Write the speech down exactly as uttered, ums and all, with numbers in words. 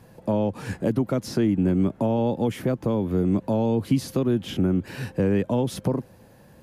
o edukacyjnym, o oświatowym, o historycznym, o sportowym,